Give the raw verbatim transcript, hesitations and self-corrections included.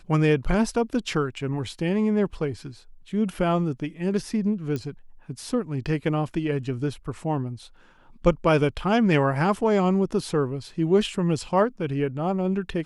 When they had passed up the church and were standing in their places, Jude found that the antecedent visit had certainly taken off the edge of this performance, but by the time they were halfway on with the service, he wished from his heart that he had not undertaken